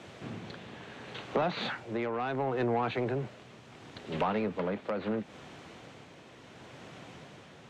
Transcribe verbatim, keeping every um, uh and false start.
Thus, the arrival in Washington, the body of the late president,